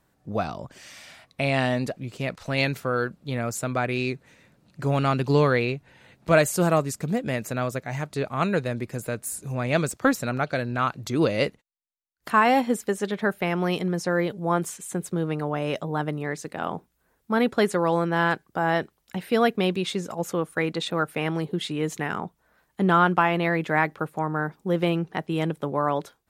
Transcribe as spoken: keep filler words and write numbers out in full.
well. And you can't plan for, you know, somebody going on to glory. But I still had all these commitments. And I was like, I have to honor them because that's who I am as a person. I'm not going to not do it. Kaya has visited her family in Missouri once since moving away eleven years ago. Money plays a role in that, but I feel like maybe she's also afraid to show her family who she is now. A non-binary drag performer living at the end of the world.